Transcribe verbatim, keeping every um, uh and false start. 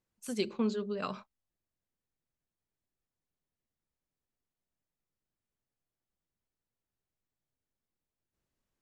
自己控制不了。